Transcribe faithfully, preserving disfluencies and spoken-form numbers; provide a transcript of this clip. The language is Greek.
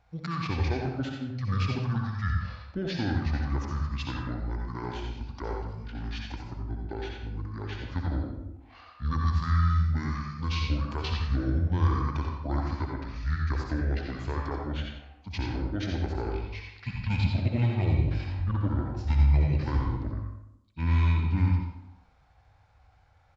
Ότι είσαι ένας άνθρωπος που κινείσαι με τη λογική. Πώς θεωρείς ότι αυτή η πιστεύει μπορεί να επηρεάσει θετικά την ζωή σου, την καθημερινότητά σου, την ενέργειά σου, με ποιο τρόπο? Είναι επειδή είναι συμβολικά στοιχειώνουμε, είναι κάτι που προέρχεται από τη γη και αυτό μας βοηθάει κάπως, δεν ξέρω, πώς το μεταφράζεις? Κοίταξε, πρώτα απ' όλα είναι όμως. Είναι πολύ όμορφο. Είναι όμορφο, είναι πολύ.